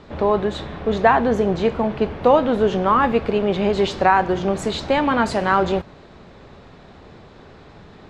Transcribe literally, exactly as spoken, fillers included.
Todos os dados indicam que todos os nove crimes registrados no Sistema Nacional de